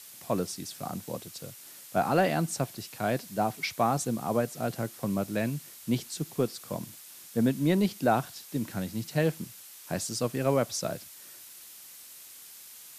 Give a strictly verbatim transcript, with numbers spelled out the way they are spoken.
Policies verantwortete. Bei aller Ernsthaftigkeit darf Spaß im Arbeitsalltag von Madeleine nicht zu kurz kommen. Wer mit mir nicht lacht, dem kann ich nicht helfen, heißt es auf ihrer Website.